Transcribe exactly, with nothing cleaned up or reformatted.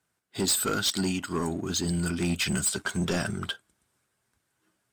His first lead role was in The Legion of the Condemned.